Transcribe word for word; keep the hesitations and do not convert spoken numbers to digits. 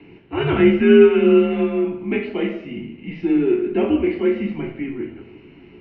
Ah no, it's the McSpicy it's a double McSpicy is my favourite